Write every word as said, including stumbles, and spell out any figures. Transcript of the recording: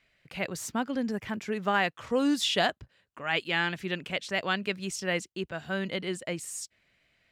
Okay, it was smuggled into the country via cruise ship. Great yarn if you didn't catch that one. Give yesterday's Epa hoon. It is a